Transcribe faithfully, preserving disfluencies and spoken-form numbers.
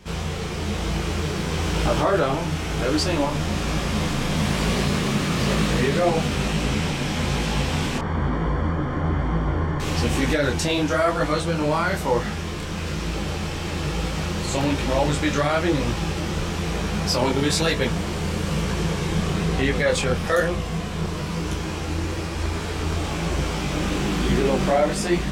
I've heard of them, never seen one. So there you go. So if you've got a team driver, husband and wife, or someone can always be driving and someone can be sleeping. You've got your curtain. Give you a little privacy.